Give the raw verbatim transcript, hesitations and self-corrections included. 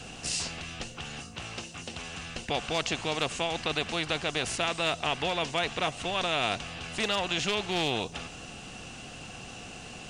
Popote cobra falta depois da cabeçada, a bola vai para fora. Final de jogo.